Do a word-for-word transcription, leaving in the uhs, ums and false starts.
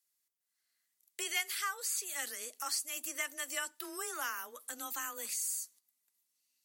Bydd e'n haws i yrru os wneud i ddefnyddio dwy law yn ofalus.